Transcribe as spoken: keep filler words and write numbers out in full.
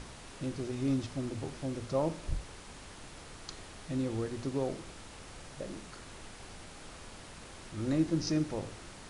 into the hinge from the from the top, and you're ready to go. Bang. Neat and simple.